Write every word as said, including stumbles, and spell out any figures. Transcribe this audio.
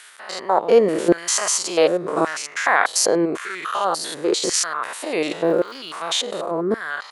in the necessity of improvising traps and precautions which is our food, but I believe I should have on that.